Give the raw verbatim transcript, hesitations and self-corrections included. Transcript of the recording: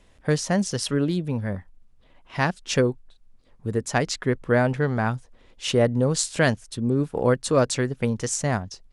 her senses were leaving her. Half choked, with a tight grip round her mouth, she had no strength to move or to utter the faintest sound.